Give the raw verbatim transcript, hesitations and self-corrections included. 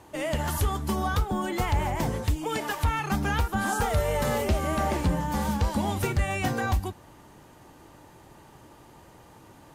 Eu sou tua mulher, muita farra pra valer. Convidei até o